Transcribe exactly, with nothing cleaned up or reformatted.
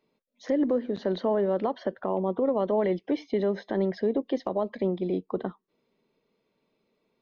Sel põhjusel soovivad lapsed ka oma turvatoolilt püsti tõusta ning sõidukis vabalt ringi liikuda.